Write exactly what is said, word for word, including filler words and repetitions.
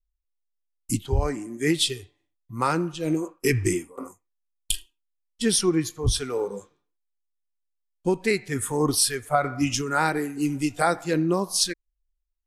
I tuoi invece mangiano e bevono. Gesù rispose loro: potete forse far digiunare gli invitati a nozze